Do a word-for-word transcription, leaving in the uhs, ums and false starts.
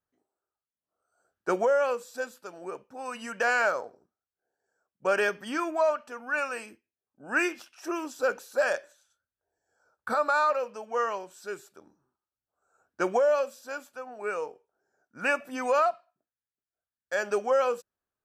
The world system will pull you down. But if you want to really reach true success, come out of the world system. The world system will lift you up, and the world